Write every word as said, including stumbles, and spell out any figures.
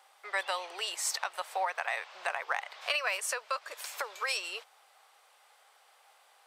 remember the least of the four that I that I read. Anyway, so book three